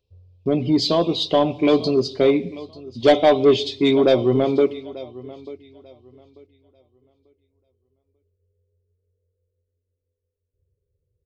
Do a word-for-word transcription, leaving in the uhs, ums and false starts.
When he saw the storm clouds in the sky, Jacob wished he would have remembered.